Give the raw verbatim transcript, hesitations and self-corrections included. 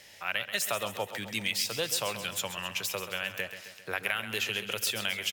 è stata un po' più dimessa del solito, insomma non c'è stata ovviamente la grande celebrazione che